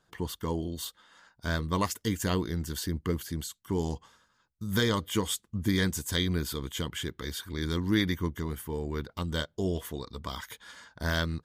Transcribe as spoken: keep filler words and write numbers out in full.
plus goals. Um, the last eight outings have seen both teams score. They are just the entertainers of a championship, basically. They're really good going forward, and they're awful at the back. Um,